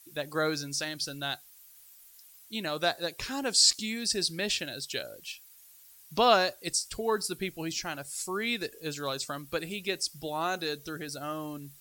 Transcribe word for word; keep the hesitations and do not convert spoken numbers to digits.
that grows in Samson that, you know, that, that kind of skews his mission as judge. But it's towards the people he's trying to free the Israelites from, but he gets blinded through his own